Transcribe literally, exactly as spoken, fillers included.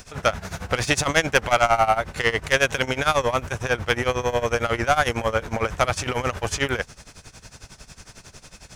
precisamente para que quede terminado antes del periodo de Navidad y molestar así lo menos posible